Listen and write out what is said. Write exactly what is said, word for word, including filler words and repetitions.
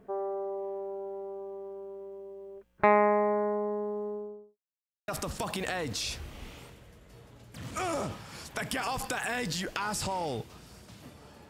Off the fucking edge. Ugh! Get off the edge, you asshole.